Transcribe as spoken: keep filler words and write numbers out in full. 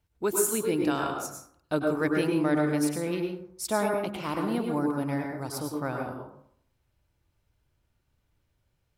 with Sleeping Dogs, a gripping murder mystery starring Academy Award winner Russell Crowe.